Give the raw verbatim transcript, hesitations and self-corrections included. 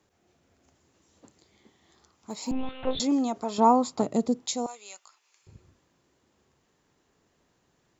афина скажи мне пожалуйста этот человек